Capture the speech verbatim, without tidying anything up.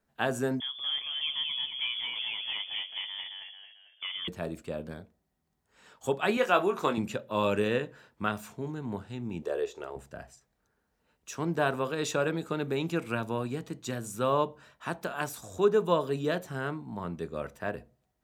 از زندگی تعریف کردن. خب اگه قبول کنیم که آره، مفهوم مهمی درش نهفته است، چون در واقع اشاره میکنه به اینکه روایت جذاب حتی از خود واقعیت هم ماندگارتره.